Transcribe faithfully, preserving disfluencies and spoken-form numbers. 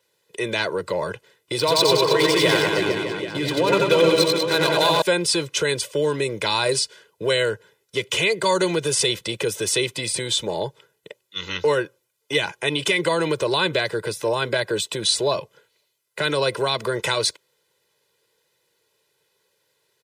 in that regard. He's also, He's also a crazy athlete. Yeah, yeah. He's one of those kind of offensive transforming guys where you can't guard him with a safety because the safety's too small. Mm-hmm. Or, yeah, and you can't guard him with the linebacker because the linebacker's too slow. Kind of like Rob Gronkowski.